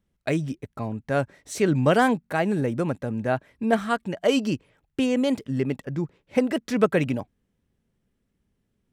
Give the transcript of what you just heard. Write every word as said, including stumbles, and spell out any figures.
ꯑꯩꯒꯤ ꯑꯦꯀꯥꯎꯟꯠꯇ ꯁꯦꯜ ꯃꯔꯥꯡ ꯀꯥꯏꯅ ꯂꯩꯕ ꯃꯇꯝꯗ ꯅꯍꯥꯛꯅ ꯑꯩꯒꯤ ꯄꯦꯃꯦꯟꯠ ꯂꯤꯃꯤꯠ ꯑꯗꯨ ꯍꯦꯟꯒꯠꯇ꯭ꯔꯤꯕ ꯀꯔꯤꯒꯤꯅꯣ?